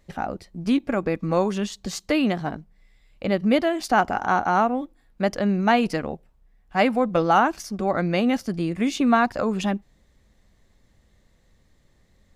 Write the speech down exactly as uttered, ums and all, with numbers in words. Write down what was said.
goud. Die probeert Mozes te stenigen. In het midden staat Aaron met een meid erop. Hij wordt belaagd door een menigte die ruzie maakt over zijn